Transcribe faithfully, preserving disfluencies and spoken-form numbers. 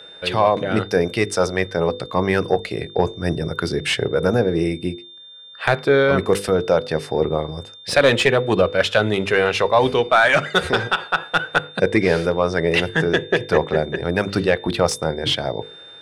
Ha mit tudom, kétszáz méter ott a kamion, oké, okay, ott menjen a középsőbe, de ne végig. Hát, amikor föltartja a forgalmat. Szerencsére Budapesten nincs olyan sok autópálya. Hát igen, de valószínűleg én ki tudok lenni, hogy nem tudják úgy használni a sávok.